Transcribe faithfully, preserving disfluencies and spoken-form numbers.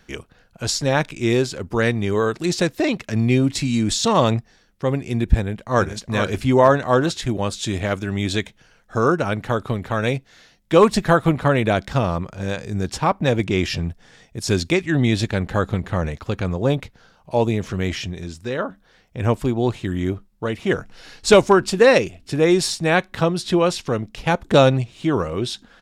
A Snack is a brand new, or at least I think a new to you song from an independent artist. Now, if you are an artist who wants to have their music heard on Car Con Carne, go to car con carne dot com. Uh, in the top navigation, it says Get Your Music on Car Con Carne. Click on the link. All the information is there, and hopefully we'll hear you right here. So for today, today's snack comes to us from Capgun Heroes.